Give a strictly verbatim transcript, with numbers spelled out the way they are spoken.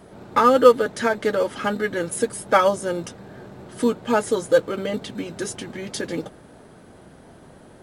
Out of a target of one hundred six thousand food parcels that were meant to be distributed in